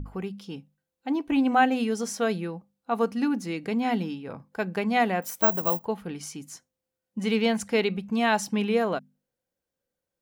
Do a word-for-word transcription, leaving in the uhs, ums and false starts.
у реки. Они принимали ее за свою, а вот люди гоняли ее, как гоняли от стада волков и лисиц. Деревенская ребятня осмелела.